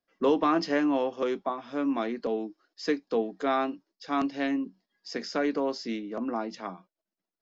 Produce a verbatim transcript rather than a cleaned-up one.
老闆請我去八鄉米道識道間餐廳食西多士飲奶茶